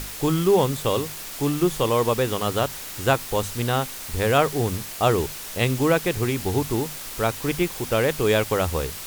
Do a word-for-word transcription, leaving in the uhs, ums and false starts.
কুল্লু অঞ্চল কুল্লু শ্বলৰ বাবে জনাজাত, যাক পশ্মিনা, ভেড়াৰ ঊণ আৰু এংগোৰাকে ধৰি বহুতো প্ৰাকৃতিক সূতাৰে তৈয়াৰ কৰা হয়।